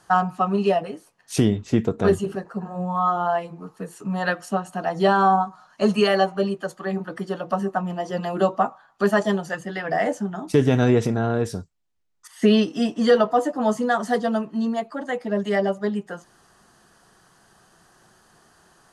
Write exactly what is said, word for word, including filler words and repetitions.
tan familiares, Sí, sí, pues total. sí fue como, ay, pues me hubiera gustado estar allá. El Día de las Velitas, por ejemplo, que yo lo pasé también allá en Europa, pues allá no se celebra eso, ¿no? Sí, allá nadie hace nada de eso. Sí, y, y yo lo pasé como si nada, o sea, yo no, ni me acordé que era el Día de las Velitas.